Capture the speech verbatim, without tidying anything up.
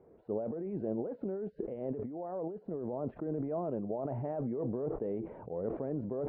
celebrities and listeners. And if you are a listener of On Screen and Beyond and want to have your birthday or a friend's birthday